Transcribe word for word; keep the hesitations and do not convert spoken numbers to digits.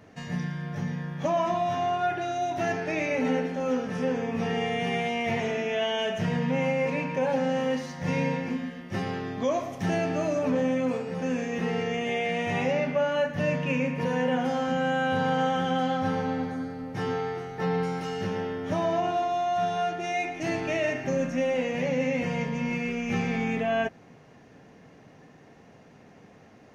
हो डूबती है तुझ में आज मेरी कश्ती, गुफ्तगू में उतरे बात की तरह। हो देख के तुझे